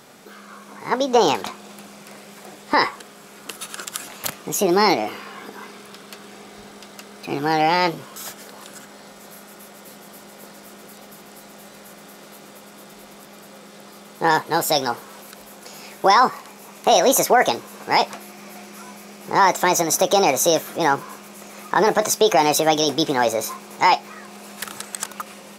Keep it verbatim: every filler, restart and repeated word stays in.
I'll be damned. Huh. Let's see the monitor. Turn the monitor on. Oh, no signal. Well, hey, at least it's working, right? I'll have to find something to stick in there to see if, you know... I'm going to put the speaker on there, see if I get any beepy noises. Alright.